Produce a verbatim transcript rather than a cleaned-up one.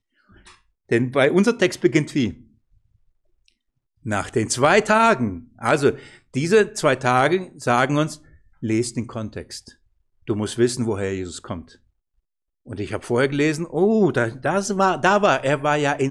Denn bei unser Text beginnt wie? Nach den zwei Tagen. Also diese zwei Tage sagen uns, lest den Kontext. Du musst wissen, woher Jesus kommt. Und ich habe vorher gelesen, oh, da, das war, da war, er war ja in